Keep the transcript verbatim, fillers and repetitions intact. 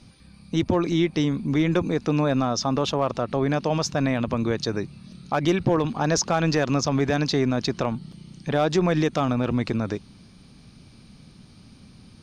ഇപ്പോൾ ഈ ടീം വീണ്ടും എത്തുന്നു എന്ന സന്തോഷ വാർത്ത ടൊവിനോ തോമസ് തന്നെയാണ് പങ്കുവച്ചത്. അഖിൽ പോളും അനസ് ഖാനും ചേർന്ന് സംവിധാനം ചെയ്യുന്ന ചിത്രം രാജു മല്യത്താണ് നിർമ്മിക്കുന്നത്.